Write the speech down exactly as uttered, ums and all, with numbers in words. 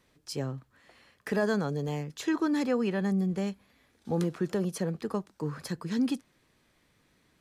지요. 그러던 어느 날 출근하려고 일어났는데 몸이 불덩이처럼 뜨겁고 자꾸 현기